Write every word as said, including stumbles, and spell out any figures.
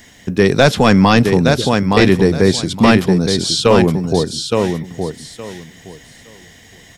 That's why mindfulness. That's why day-to-day basis mindfulness is so important. So important. So important.